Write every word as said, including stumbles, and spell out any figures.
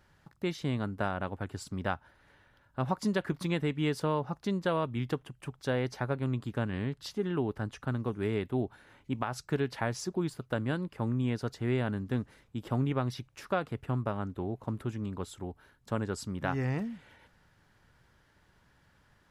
확대 시행한다라고 밝혔습니다. 확진자 급증에 대비해서 확진자와 밀접 접촉자의 자가격리 기간을 칠 일로 단축하는 것 외에도 이 마스크를 잘 쓰고 있었다면 격리에서 제외하는 등 이 격리 방식 추가 개편 방안도 검토 중인 것으로 전해졌습니다. 예.